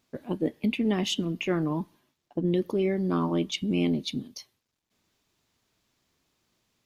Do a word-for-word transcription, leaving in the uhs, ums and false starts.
of the International Journal of Nuclear Knowledge Management.